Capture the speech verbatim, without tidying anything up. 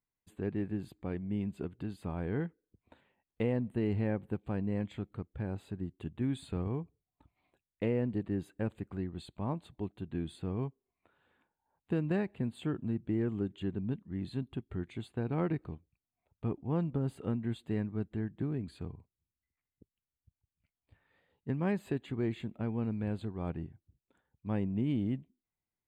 that it is by means of desire, and they have the financial capacity to do so, and it is ethically responsible to do so, then that can certainly be a legitimate reason to purchase that article. But one must understand what they're doing so. In my situation, I want a Maserati. My need